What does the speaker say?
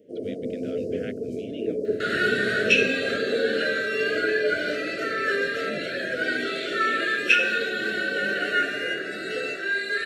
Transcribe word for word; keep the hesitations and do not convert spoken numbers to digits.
So we begin to unpack the meaning of